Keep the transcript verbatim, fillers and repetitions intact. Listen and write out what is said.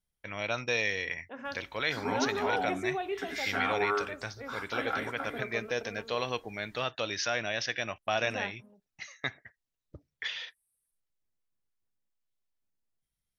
que no eran de, Ajá. del colegio, uno No, enseñaba el no, es carnet. igualito el Y mira, carnet. ahorita, ahorita, Es, es, ahorita lo que tengo que estar pendiente de tener todos los documentos actualizados y no vaya a ser que nos paren ahí. exacto.